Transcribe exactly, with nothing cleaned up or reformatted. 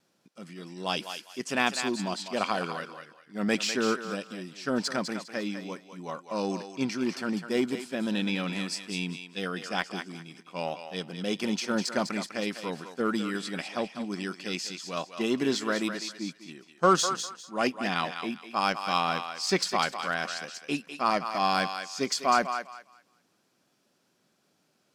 of your life. It's an absolute must. You got to hire the right lawyer. You're going to make sure that your insurance companies pay you what you are owed. Injury attorney David Feminini and his team, they are exactly who you need to call. They have been making insurance companies pay for over thirty years. They're going to help you with your case as well. David is ready to speak to you. Person, right now, eight five five, six five, crash. That's eight five five, six five.